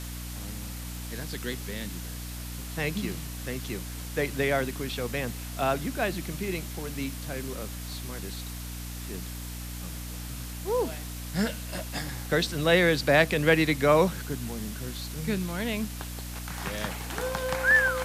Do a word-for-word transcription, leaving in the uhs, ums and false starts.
Hey, that's a great band, you guys. Thank you, thank you. They, they are the Quiz Show Band. Uh, you guys are competing for the title of Smartest Kid on the Block. Kirsten Layer is back and ready to go. Good morning, Kirsten. Good morning. Yeah.